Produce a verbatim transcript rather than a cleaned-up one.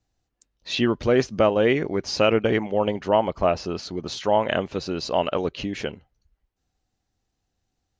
She replaced ballet with Saturday morning drama classes with a strong emphasis on elocution.